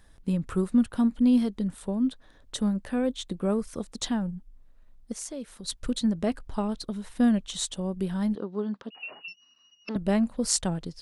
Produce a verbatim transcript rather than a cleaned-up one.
The improvement company had been formed to encourage the growth of the town. A safe was put in the back part of a furniture store behind a wooden partition. The bank was started.